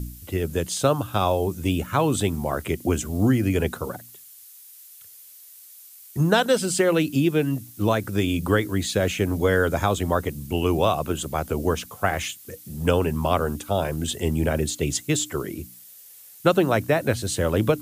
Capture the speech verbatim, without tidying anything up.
that somehow the housing market was really going to correct. Not necessarily even like the Great Recession where the housing market blew up. It was about the worst crash known in modern times in United States history. Nothing like that necessarily, but